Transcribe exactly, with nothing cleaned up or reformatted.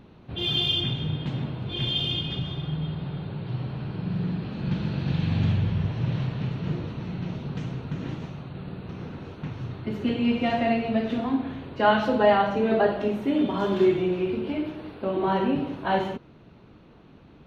इसके लिए क्या करेंगे बच्चों, हम चार सौ बयासी में बत्तीस से भाग दे देंगे, ठीक है। तो हमारी आज